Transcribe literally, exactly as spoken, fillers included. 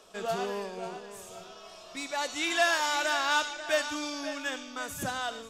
بی بدیل عرب بدون مثل